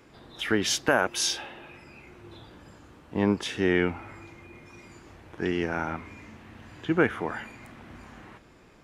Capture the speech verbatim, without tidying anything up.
three steps into the uh, two by four.